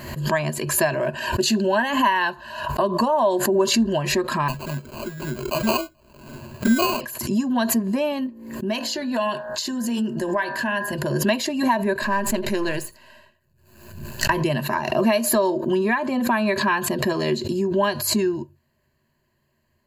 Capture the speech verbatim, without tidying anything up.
France, et cetera. But you want to have a goal for what you want your content to do. Okay? Next, you want to then make sure you're choosing the right content pillars. Make sure you have your content pillars identified. Okay, so when you're identifying your content pillars, you want to